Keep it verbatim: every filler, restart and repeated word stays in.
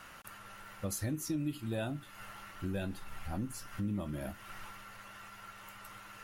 Was Hänschen nicht lernt, lernt Hans nimmermehr.